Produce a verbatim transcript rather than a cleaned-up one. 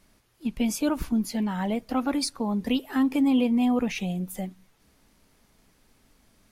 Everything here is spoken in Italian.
Il pensiero funzionale trova riscontri anche nelle neuroscienze.